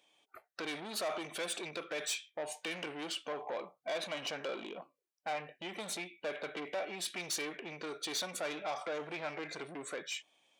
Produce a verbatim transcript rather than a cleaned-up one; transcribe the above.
The reviews are being fetched in the batch of ten reviews per call, as mentioned earlier. And you can see that the data is being saved in the JSON file after every one hundredth review fetch.